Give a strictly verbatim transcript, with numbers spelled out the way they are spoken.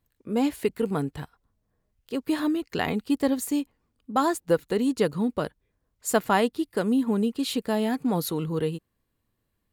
میں فکر مند تھا کیونکہ ہمیں کلائنٹ کی طرف سے بعض دفتری جگہوں پر صفائی کی کمی ہونے کی شکایات موصول ہو رہی۔